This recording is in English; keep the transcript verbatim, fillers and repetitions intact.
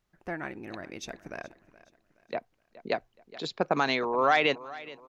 They're not even going to write me a check for that. Yep. Yep. Just put the money right in. Right in.